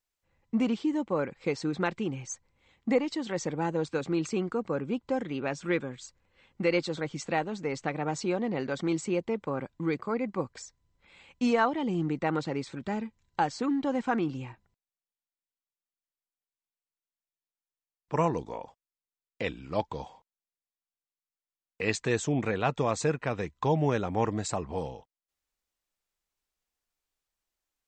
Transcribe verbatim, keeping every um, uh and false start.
Dirigido por Jesús Martínez. Derechos reservados dos mil cinco por Víctor Rivas Rivers. Derechos registrados de esta grabación en el dos mil siete por Recorded Books. Y ahora le invitamos a disfrutar Asunto de Familia. Prólogo. El loco. Este es un relato acerca de cómo el amor me salvó.